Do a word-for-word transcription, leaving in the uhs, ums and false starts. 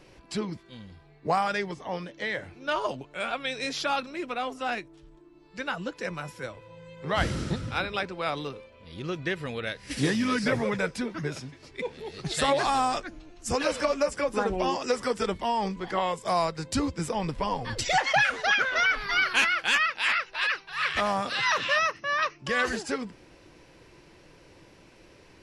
tooth mm. while they was on the air. No, I mean, it shocked me, but I was like, then I looked at myself. Right. I didn't like the way I looked. Yeah, you look different with that. Yeah, you look different with that tooth missing. So, uh, so let's go. Let's go to the phone. Let's go to the phone because uh, the tooth is on the phone. uh, Gary's tooth.